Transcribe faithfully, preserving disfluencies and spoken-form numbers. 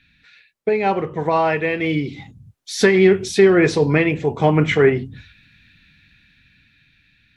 being able to provide any ser- serious or meaningful commentary